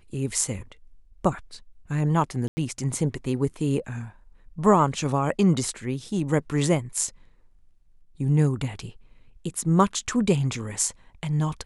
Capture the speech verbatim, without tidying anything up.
Eve said. But I am not in the least in sympathy with the, uh, branch of our industry he represents. You know, Daddy, it's much too dangerous and not